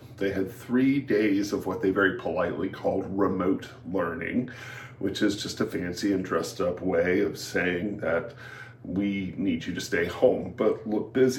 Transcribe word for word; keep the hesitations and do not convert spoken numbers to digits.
They had three days of what they very politely called remote learning, which is just a fancy and dressed up way of saying that we need you to stay home, but look busy.